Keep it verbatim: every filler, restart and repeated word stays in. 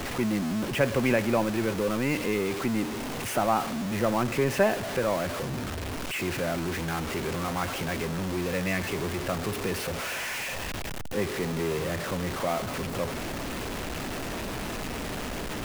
quindi centomila chilometri, perdonami, e quindi stava, diciamo, anche se, però ecco, cifre allucinanti per una macchina che non guiderei neanche così tanto spesso, e quindi eccomi qua purtroppo.